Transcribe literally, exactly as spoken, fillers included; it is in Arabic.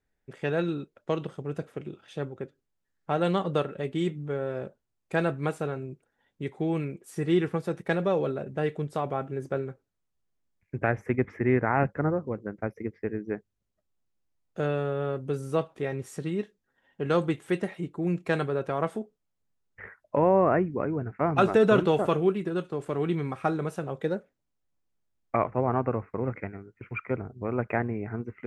من خلال برضو خبرتك في الأخشاب وكده، هل أنا أقدر أجيب آه، كنب مثلا يكون سرير في نفس الوقت كنبة، ولا ده هيكون صعب بالنسبة لنا؟ انت عايز تجيب سرير على الكنبه ولا انت عايز تجيب سرير ازاي؟ أه بالظبط، يعني السرير اللي هو بيتفتح يكون كنبة، ده تعرفه؟ اه ايوه ايوه انا هل فاهمك. طب تقدر انت توفره لي تقدر توفره لي من محل مثلا أو كده؟ اه طبعا اقدر اوفره لك، يعني مفيش مشكله، بقول لك يعني هانز